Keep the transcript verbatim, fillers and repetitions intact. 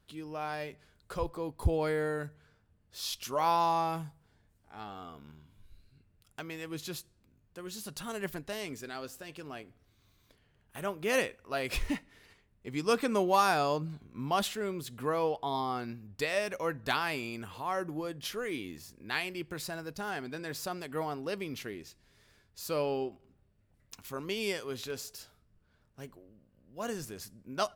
Light, Coco Coir, Straw. Um, I mean, it was just, there was just a ton of different things. And I was thinking, like, I don't get it. Like, if you look in the wild, mushrooms grow on dead or dying hardwood trees ninety percent of the time. And then there's some that grow on living trees. So for me, it was just like, what is this? No,